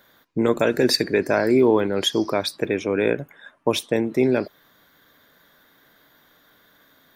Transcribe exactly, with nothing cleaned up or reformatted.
No cal que el secretari o, en el seu cas tresorer, ostentin la